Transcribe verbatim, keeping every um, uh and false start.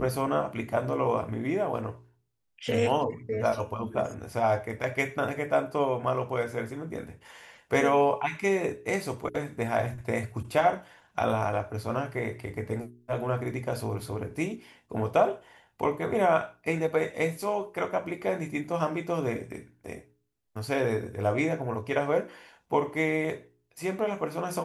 personas aplicándolo a mi vida, bueno, ni Sí, modo, o sea, lo puedo usar. O sea, ¿qué, ta- qué, tan- qué tanto malo puede ser? ¿Sí me entiendes? sí, Pero hay que, eso, pues, dejar, este, escuchar a, la- a las personas que, que, que tengan alguna crítica sobre, sobre ti como tal. Porque, mira, e indepe- eso creo que aplica en distintos ámbitos de, de- de, no sé, de, de la vida, como lo quieras ver. Porque siempre las personas son